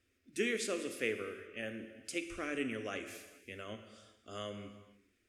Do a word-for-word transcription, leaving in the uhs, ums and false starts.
do yourselves a favor and take pride in your life, you know. Um,